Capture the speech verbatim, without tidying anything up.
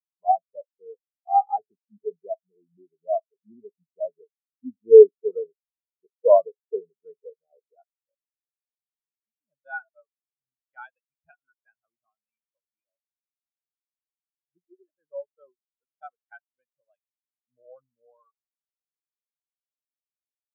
Rochester. Uh, I could see him definitely moving up, but even if he doesn't, he's really sort of the straw that's starting to break right now with Jacksonville. Speaking of that, about the guy that you can't understand how he's on an N F L field, do you think there's also kind of a testament to like more and more